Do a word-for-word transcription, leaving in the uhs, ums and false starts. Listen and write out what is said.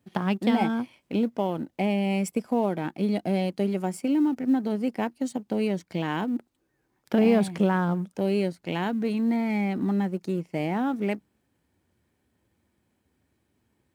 Τάκια. Ναι. Λοιπόν, ε, στη χώρα, ε, το ηλιοβασίλεμα πρέπει να το δει κάποιος από το ι ο ες Club. Το ε, ι ο ες Club. Το ι ο ες Club είναι μοναδική η θέα. Βλέπει